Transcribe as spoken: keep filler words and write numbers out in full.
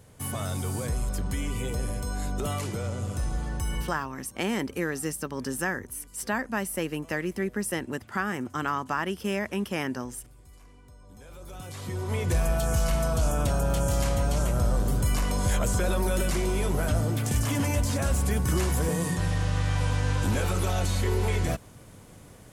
Find a way to be here longer. Flowers and irresistible desserts. Start by saving thirty-three percent with Prime on all body care and candles. Never gonna shoot me down. I said I'm gonna be around. Give me a chance to prove it. Never gonna shoot me down.